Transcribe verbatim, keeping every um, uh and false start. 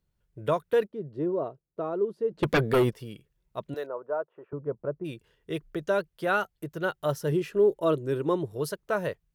Doctor की जिह्वा तालू से चिपक गई थी। अपने नवजात शिशु के प्रति एक पिता क्या इतना असहिष्णु और निर्मम हो सकता है?